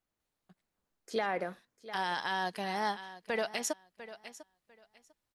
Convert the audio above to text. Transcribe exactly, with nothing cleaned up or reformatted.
Claro, claro. a, a Canadá. Pero eso,